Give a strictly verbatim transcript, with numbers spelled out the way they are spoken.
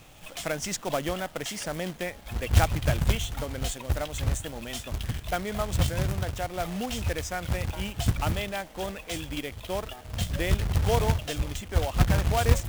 Francisco Bayona, precisamente de Capital Fish, donde nos encontramos en este momento. También vamos a tener una charla muy interesante y amena con el director del coro del municipio de Oaxaca de Juárez,